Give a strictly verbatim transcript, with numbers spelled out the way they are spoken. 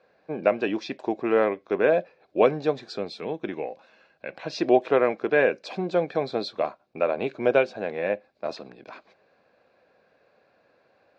남자 육십구 킬로그램급의 원정식 선수 그리고 팔십오 킬로그램급의 천정평 선수가 나란히 금메달 사냥에 나섭니다.